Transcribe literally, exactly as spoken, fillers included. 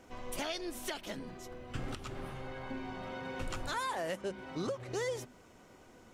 Ten seconds. Oh, look who's